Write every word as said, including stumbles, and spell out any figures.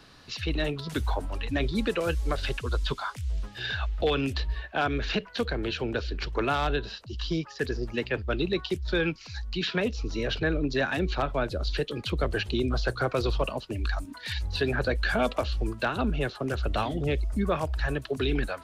ist viel Energie bekommen. Und Energie bedeutet immer Fett oder Zucker. Und ähm, Fett-Zucker-Mischungen, das sind Schokolade, das sind die Kekse, das sind die leckeren Vanillekipfeln, die schmelzen sehr schnell und sehr einfach, weil sie aus Fett und Zucker bestehen, was der Körper sofort aufnehmen kann. Deswegen hat der Körper vom Darm her, von der Verdauung her überhaupt keine Probleme damit.